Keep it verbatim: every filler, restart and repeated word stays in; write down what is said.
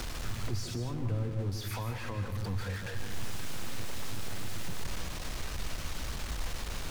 The swan dive was far short of perfect.